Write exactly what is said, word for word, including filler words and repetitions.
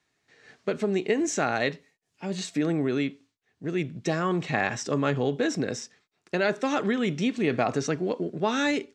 But from the inside, I was just feeling really, really downcast on my whole business. And I thought really deeply about this, like, wh- why,